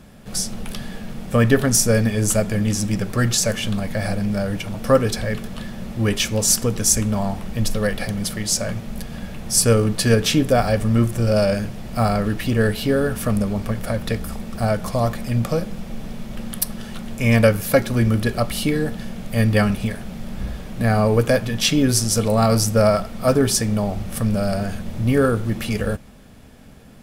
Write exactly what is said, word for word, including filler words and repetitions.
The only difference then is that there needs to be the bridge section like I had in the original prototype, which will split the signal into the right timings for each side. So to achieve that, I've removed the uh, repeater here from the one point five tick uh, clock input, and I've effectively moved it up here and down here. Now what that achieves is it allows the other signal from the near repeater